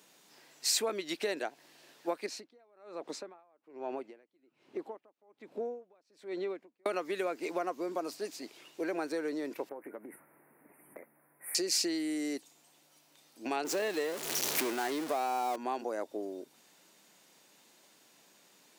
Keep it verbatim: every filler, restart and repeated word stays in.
si wa Mijikenda wakisikia wanaweza kusema hawa watu ni wamoja, lakini iko tofauti kubwa. Sisi wenyewe tukiona vile wanavyoimba na sisi, ule Manzele wenyewe ni tofauti kabisa. Sisi Manzele tunaimba mambo ya ku